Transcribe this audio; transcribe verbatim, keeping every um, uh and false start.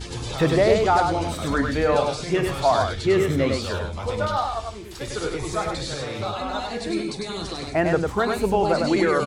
Today, God wants to reveal His heart, His nature. And the principle that we are